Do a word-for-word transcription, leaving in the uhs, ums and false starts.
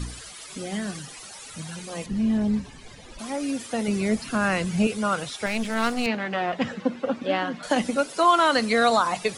Yeah. And I'm like, man, why are you spending your time hating on a stranger on the internet? Yeah. Like, what's going on in your life?